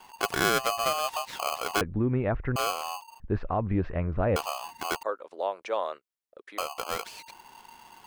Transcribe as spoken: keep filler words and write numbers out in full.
A gloomy afternoon. This obvious anxiety part of Long John appears.